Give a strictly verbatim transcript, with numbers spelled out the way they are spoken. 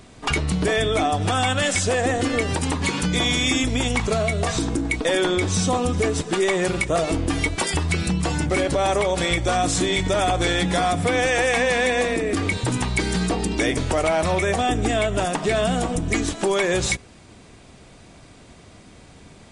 Del amanecer y mientras el sol despierta, preparo mi tacita de café. Temprano de mañana ya dispuesto.